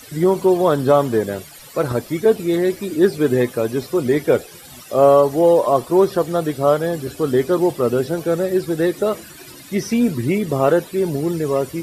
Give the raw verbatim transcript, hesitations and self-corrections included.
क्रियों को वो अंजाम दे रहे हैं। पर हकीकत ये है कि इस विधेयक का जिसको लेकर वो आक्रोश अपना दिखा रहे हैं, जिसको लेकर वो प्रदर्शन कर रहे हैं, इस विधेयक का किसी भी भारत के मूल निवासी